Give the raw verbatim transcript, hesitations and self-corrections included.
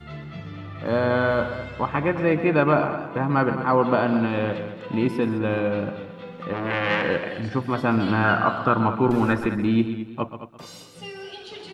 آه وحاجات زي كده بقى فاهمة. بنحاول بقى ن- نقيس ال آه نشوف مثلا أكتر موتور مناسب ليه، أك-